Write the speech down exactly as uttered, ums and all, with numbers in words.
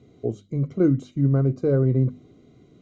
includes humanitarian